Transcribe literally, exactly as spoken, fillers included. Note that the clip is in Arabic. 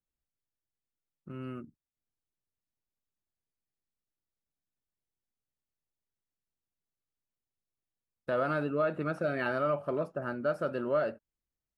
امم. طب انا دلوقتي مثلا، يعني انا لو خلصت هندسة دلوقتي